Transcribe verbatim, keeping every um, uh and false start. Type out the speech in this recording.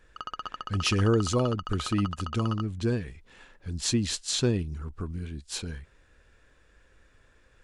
And Scheherazade perceived the dawn of day, and ceased saying her permitted say.